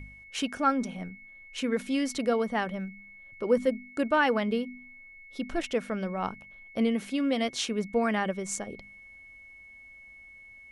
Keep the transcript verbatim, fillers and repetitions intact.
She clung to him. She refused to go without him. But with a "Goodbye, Wendy," he pushed her from the rock, and in a few minutes she was borne out of his sight.